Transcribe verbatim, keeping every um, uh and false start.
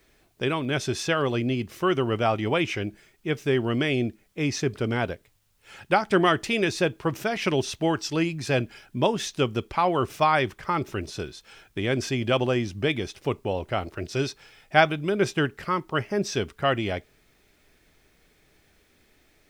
They don't necessarily need further evaluation if they remain asymptomatic. Doctor Martinez said professional sports leagues and most of the Power Five conferences, the N C double A's biggest football conferences, have administered comprehensive cardiac